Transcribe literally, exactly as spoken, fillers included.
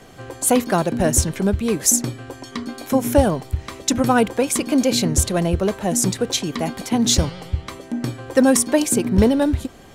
Safeguard a person from abuse. Fulfill, to provide basic conditions to enable a person to achieve their potential. The most basic minimum